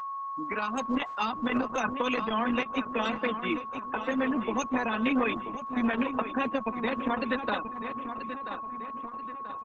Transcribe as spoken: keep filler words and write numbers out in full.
ਗ੍ਰਾਹਕ ਨੇ ਆਪ ਮੈਨੂੰ ਘਰ ਤੋਂ ਲਿਜਾਉਣ ਲਈ ਇੱਕ ਕਾਰ ਭੇਜੀ ਅਤੇ ਮੈਨੂੰ ਬਹੁਤ ਹੈਰਾਨੀ ਹੋਈ ਕਿ ਮੈਨੂੰ ਅੱਖਾਂ ਝਪਕਦਿਆਂ ਛੱਡ ਦਿੱਤਾ